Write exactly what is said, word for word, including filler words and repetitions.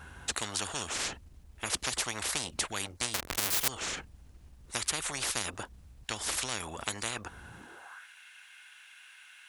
comes a hush, as plittering feet wade deep in slush, that every Feb doth flow and ebb.